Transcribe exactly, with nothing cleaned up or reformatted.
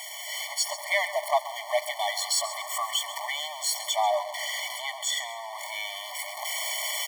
It's the parent that probably recognizes something first, brings the child into a